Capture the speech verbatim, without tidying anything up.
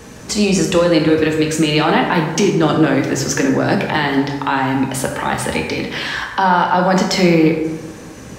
to use as doily and do a bit of mixed media on it. I did not know if this was going to work, and I'm surprised that it did. Uh, I wanted to